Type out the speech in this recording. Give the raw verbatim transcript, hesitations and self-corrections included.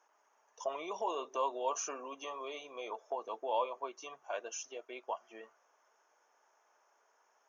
统一后的德国是如今唯一没有获得过奥运会金牌的世界杯冠军。